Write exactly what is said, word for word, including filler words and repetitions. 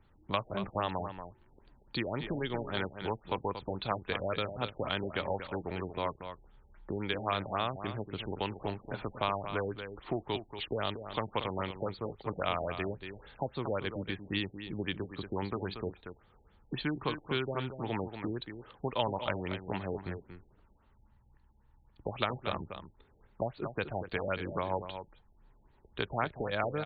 Was ein Drama. Die Ankündigung eines Wurstverbots vom Tag der Erde hat für einige Aufregung gesorgt. Den der H N A, dem Hessischen Rundfunk, F F H, Welt, Fokus, Stern, Frankfurter Neue Presse und der A R D hat sogar der B B C über die Diskussion berichtet. Ich will kurz schildern, worum es geht und auch noch ein wenig umhelfen. Doch langsam. Was ist der Tag der Erde überhaupt? Der Tag der Erde